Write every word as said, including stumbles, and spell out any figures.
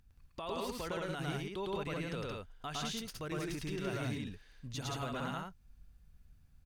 पाऊस पडत नाही तोपर्यंत अशीच परिस्थिती राहील. जहांपनाह